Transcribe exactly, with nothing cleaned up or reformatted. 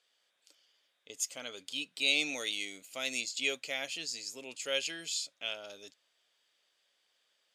It's kind of a geek game where you find these geocaches, these little treasures. Uh, the